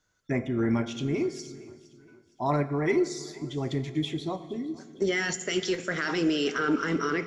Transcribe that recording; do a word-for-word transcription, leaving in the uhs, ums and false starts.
Thank you very much, Denise. Anna Grace, would you like to introduce yourself, please? Yes, thank you for having me. Um, I'm Anna